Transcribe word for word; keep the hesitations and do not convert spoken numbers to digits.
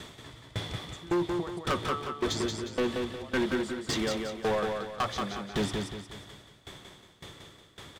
two quarts, which is one hundred degrees for auction, which is